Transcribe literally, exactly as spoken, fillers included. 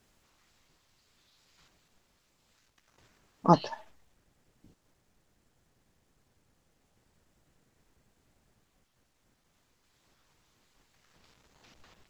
맞아.